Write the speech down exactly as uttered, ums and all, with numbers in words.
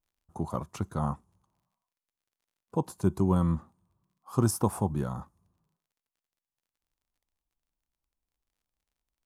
Kucharczyka pod tytułem Chrystofobia.